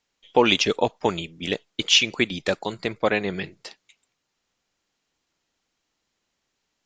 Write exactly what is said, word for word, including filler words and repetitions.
Pollice opponibile e cinque dita contemporaneamente.